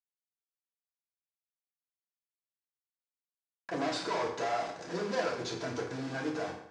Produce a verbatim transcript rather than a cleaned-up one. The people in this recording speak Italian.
Ma ascolta, è vero che c'è tanta criminalità?